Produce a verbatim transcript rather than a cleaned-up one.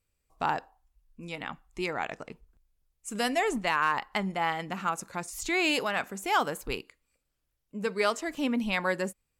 But, you know, theoretically. So then there's that. And then the house across the street went up for sale this week. The realtor came and hammered this